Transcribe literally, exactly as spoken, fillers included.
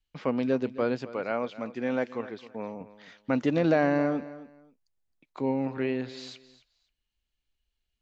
Familias de padres separados mantienen la correspo- mantienen la corres-